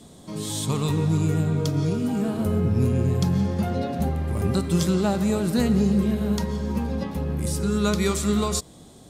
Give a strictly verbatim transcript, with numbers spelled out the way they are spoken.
Solo mía, mía, mía, cuando tus labios de niña, mis labios los